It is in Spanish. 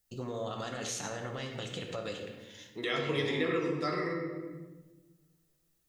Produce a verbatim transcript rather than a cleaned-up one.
y como a mano alzada nomás en cualquier papel. Ya, porque te quería preguntar